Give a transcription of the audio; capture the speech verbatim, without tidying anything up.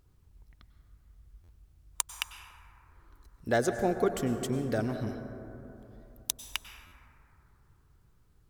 Dadepɔnkɔ tuntum da no ho.